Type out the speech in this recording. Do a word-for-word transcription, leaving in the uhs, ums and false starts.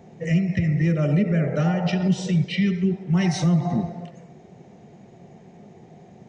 é entender a liberdade no sentido mais amplo.